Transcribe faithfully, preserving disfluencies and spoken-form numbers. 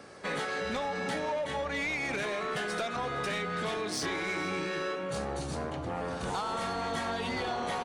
Non può morire stanotte così.